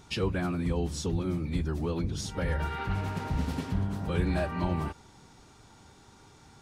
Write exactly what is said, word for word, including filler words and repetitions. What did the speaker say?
Showdown in the old saloon, neither willing to spare. But in that moment,